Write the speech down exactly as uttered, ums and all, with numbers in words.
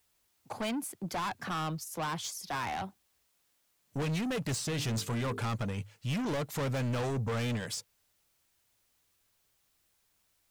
Quince.com slash style. When you make decisions for your company, you look for the no-brainers.